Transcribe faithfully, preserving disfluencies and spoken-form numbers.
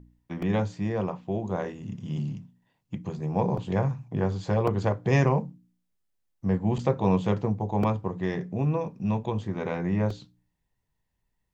vivir así a la fuga y, y, y pues ni modo, ya, ya sea lo que sea, pero me gusta conocerte un poco más porque uno, no considerarías